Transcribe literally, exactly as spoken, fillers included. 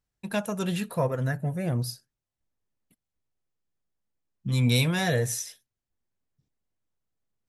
Encantadora de cobra, né? Convenhamos. Ninguém merece.